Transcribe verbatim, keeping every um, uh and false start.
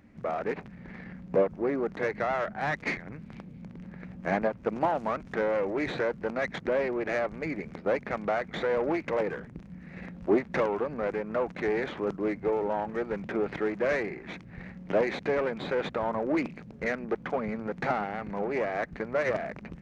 about it, but we would take our action, and at the moment, uh, we said the next day we'd have meetings. They come back, say, a week later. We told them that in no case would we go longer than two or three days. They still insist on a week in between the time we act and they act.